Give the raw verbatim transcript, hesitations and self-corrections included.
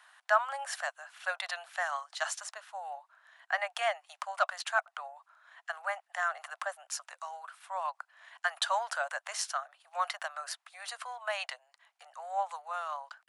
Dumling's feather floated and fell just as before, and again he pulled up his trapdoor and went down into the presence of the old frog, and told her that this time he wanted the most beautiful maiden in all the world.